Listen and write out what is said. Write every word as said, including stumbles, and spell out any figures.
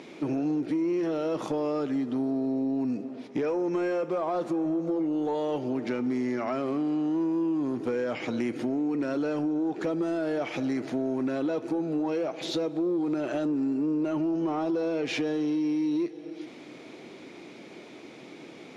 هم فيها خالدون يوم يبعثهم الله جميعا فيحلفون له كما يحلفون لكم ويحسبون أنهم على شيء